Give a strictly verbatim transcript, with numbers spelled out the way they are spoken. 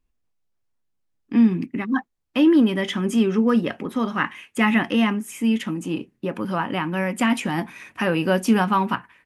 嗯，然后 Amy 你的成绩如果也不错的话，加上 A M C 成绩也不错，两个人加权，它有一个计算方法，